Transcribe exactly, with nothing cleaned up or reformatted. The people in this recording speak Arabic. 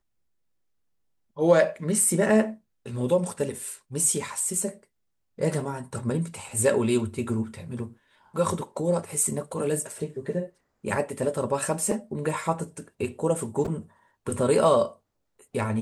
هو ميسي بقى الموضوع مختلف. ميسي يحسسك يا جماعه انتوا عمالين بتحزقوا ليه وتجروا وبتعملوا، جاي ياخد الكوره تحس ان الكوره لازقه في رجله كده، يعدي ثلاثة أربعة خمسة وقوم جاي حاطط الكوره في الجون بطريقه يعني